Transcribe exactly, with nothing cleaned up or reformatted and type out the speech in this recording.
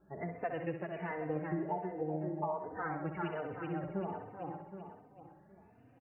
instead of just trying to be everywhere all the time, which we know, we know, we know, we know, we know.